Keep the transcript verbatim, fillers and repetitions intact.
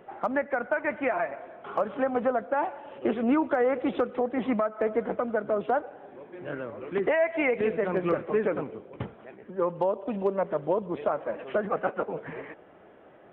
हमने कर्तव्य किया है। और इसलिए मुझे लगता है इस न्यू का एक ही छोटी सी बात कह के खत्म करता हूँ सर, एक ही एक ही सेंटेंस, जो बहुत कुछ बोलना था, बहुत गुस्सा आता है, सच बताता हूँ।